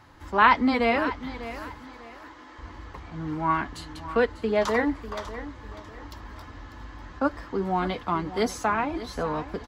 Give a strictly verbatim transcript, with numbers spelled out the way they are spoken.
flatten it out, and we want to put the other hook, we want it on this side, so I'll put